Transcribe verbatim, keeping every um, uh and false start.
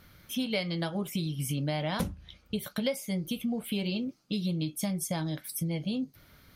tilan-nneɣ ur t-yegzim ara, iteqqel-asent i tmufirin igenni d tansa iɣef ttnadint